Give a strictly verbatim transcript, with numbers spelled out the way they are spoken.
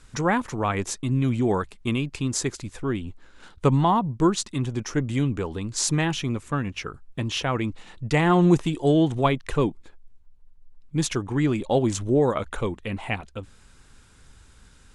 Draft riots in New York in eighteen sixty-three, the mob burst into the Tribune building, smashing the furniture and shouting, "Down with the old white coat!" Mister Greeley always wore a coat and hat of